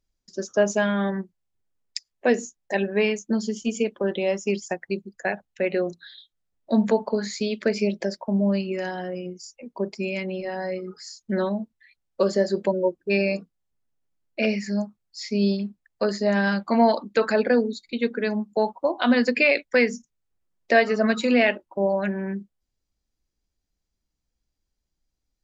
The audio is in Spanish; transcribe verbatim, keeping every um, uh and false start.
Esto estás a, pues tal vez, no sé si se podría decir sacrificar, pero un poco sí, pues ciertas comodidades, eh, cotidianidades, ¿no? O sea, supongo que eso, sí. O sea, como toca el rebusque, yo creo un poco, a menos de que, pues, te vayas a mochilear con,